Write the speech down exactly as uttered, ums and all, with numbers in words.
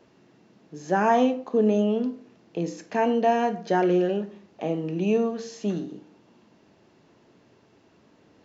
Zai Kuning Iskandar Jalil and Liu Si